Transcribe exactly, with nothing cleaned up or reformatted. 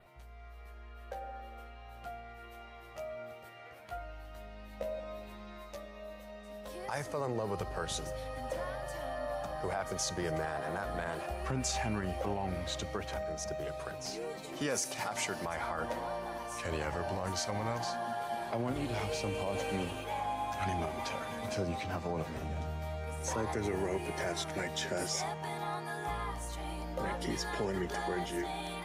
I fell in love with a person who happens to be a man, and that man, Prince Henry, belongs to Britain. Happens to be a prince. He has captured my heart. Can he ever belong to someone else? I want you to have some part of me, only momentarily, until you can have all of me again. It's like there's a rope attached to my chest that keeps pulling me towards you.